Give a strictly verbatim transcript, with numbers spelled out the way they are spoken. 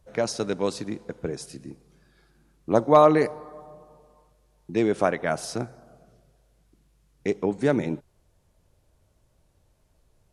Cassa Depositi e Prestiti, la quale deve fare cassa e ovviamente